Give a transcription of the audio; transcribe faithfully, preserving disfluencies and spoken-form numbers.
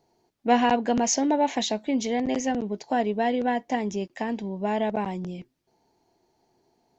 bahabwa amasomo abafasha kwinjira neza mu butwari bari batangiye kandi ubu barabanye